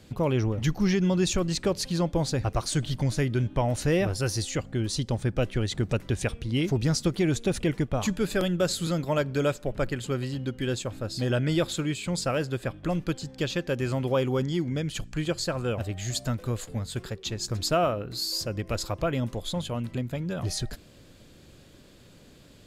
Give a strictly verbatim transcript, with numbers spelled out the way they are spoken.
encore les joueurs. Du coup j'ai demandé sur Discord ce qu'ils en pensaient. À part ceux qui conseillent de ne pas en faire, bah ça c'est sûr que si t'en fais pas tu risques pas de te faire piller. Faut bien stocker le stuff quelque part. Tu peux faire une base sous un grand lac de lave pour pas qu'elle soit visible depuis la surface. Mais la meilleure solution ça reste de faire plein de petites cachettes à des endroits éloignés ou même sur plusieurs serveurs. Avec juste un coffre ou un secret chest. Comme ça, ça dépassera pas les un pour cent sur Unclaimed Finder. Les secrets.